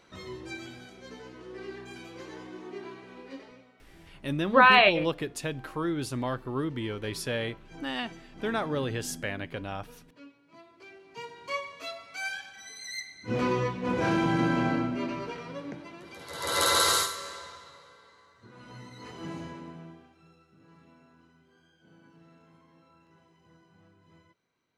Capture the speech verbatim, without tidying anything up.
And then when right. people look at Ted Cruz and Marco Rubio, they say, nah, they're not really Hispanic enough.